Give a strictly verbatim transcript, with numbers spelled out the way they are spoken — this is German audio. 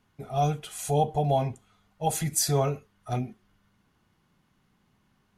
In Alt-Vorpommern offiziell an